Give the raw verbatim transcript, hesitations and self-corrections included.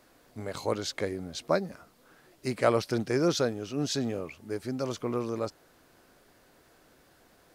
mejores que hay en España. Y que a los treinta y dos años un señor defienda los colores de las